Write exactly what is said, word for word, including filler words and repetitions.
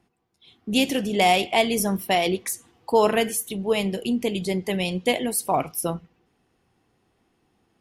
Dietro di lei Allison Felix corre distribuendo intelligentemente lo sforzo.